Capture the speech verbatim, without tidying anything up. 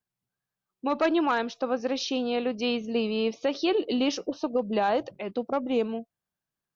Мы понимаем, что возвращение людей из Ливии в Сахель лишь усугубляет эту проблему.